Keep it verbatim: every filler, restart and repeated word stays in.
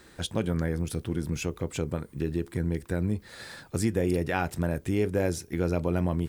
Ezt nagyon nehéz most a turizmussal kapcsolatban ugye egyébként még tenni. Az idei egy átmeneti év, de ez igazából nem a mi